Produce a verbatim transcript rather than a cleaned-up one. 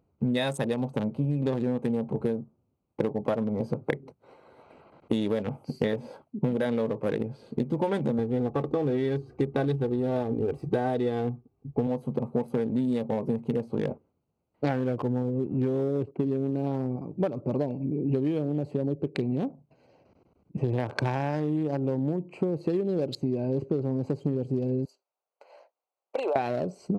Ya salíamos tranquilos, yo no tenía por qué preocuparme en ese aspecto. Y bueno, es un gran logro para ellos. Y tú coméntame, en la parte donde vives, ¿qué tal es la vida universitaria? ¿Cómo es su transcurso del día cuando tienes que ir a estudiar? Ah, mira, como yo estoy en una, bueno, perdón, yo vivo en una ciudad muy pequeña. eh, acá hay a lo mucho, sí hay universidades, pero son esas universidades privadas, ¿no?